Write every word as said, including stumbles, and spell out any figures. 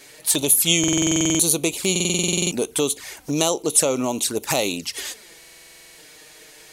to the fuse. There's a big heat that does melt the toner onto the page.